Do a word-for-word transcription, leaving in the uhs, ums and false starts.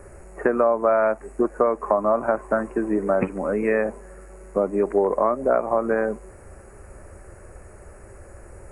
تلاوت دو تا کانال هستن که زیر مجموعه رادیو قرآن در حال